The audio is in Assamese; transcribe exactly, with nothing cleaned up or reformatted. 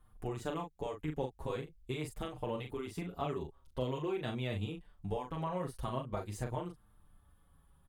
পৰিচালক কৰ্তৃপক্ষই এই স্থান সলনি কৰিছিল আৰু তললৈ নামি আহি বৰ্তমানৰ স্থানত বাগিচাখন